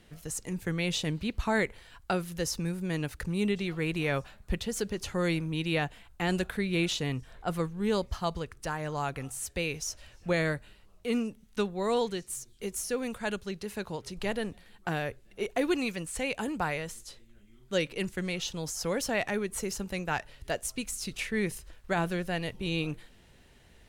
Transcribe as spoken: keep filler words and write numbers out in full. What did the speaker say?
this information, be part of this movement of community radio, participatory media, and the creation of a real public dialogue and space where in the world it's it's so incredibly difficult to get an, uh, I wouldn't even say unbiased, like informational source. I, I would say something that, that speaks to truth rather than it being